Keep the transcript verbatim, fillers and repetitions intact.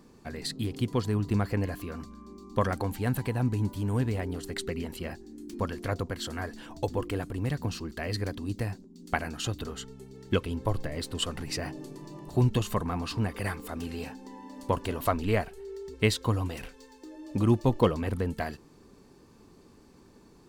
y equipos de última generación, por la confianza que dan veintinueve años de experiencia, por el trato personal o porque la primera consulta es gratuita, para nosotros, lo que importa es tu sonrisa. Juntos formamos una gran familia, porque lo familiar es Colomer. Grupo Colomer Dental.